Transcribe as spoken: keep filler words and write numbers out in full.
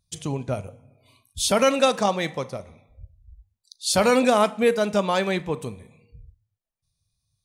చూస్తూ ఉంటారు. సడన్గా కామైపోతారు. సడన్గా ఆత్మీయత అంతా మాయమైపోతుంది.